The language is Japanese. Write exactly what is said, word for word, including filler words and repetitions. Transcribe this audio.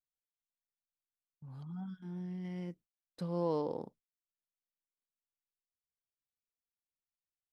わーえーっと、